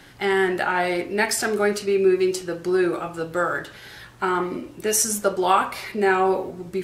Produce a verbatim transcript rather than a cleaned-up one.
And I next I'm going to be moving to the blue of the bird. Um, this is the block. Now,